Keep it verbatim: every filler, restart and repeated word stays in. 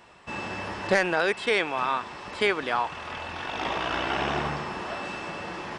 这能贴吗？贴不了。